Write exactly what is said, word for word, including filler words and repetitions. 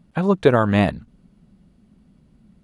I looked at our men.